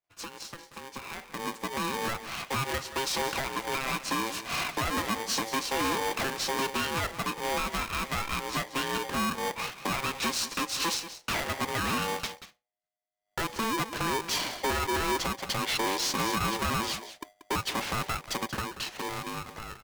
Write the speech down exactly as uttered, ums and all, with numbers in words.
Interpretation is